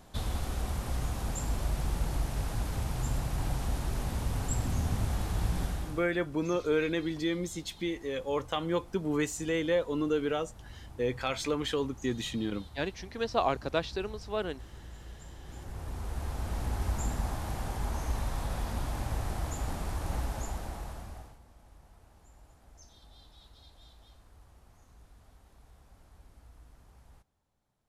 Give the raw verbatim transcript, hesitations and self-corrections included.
Böyle bunu öğrenebileceğimiz hiçbir e, ortam yoktu. Bu vesileyle onu da biraz e, karşılamış olduk diye düşünüyorum. Yani çünkü mesela arkadaşlarımız var hani.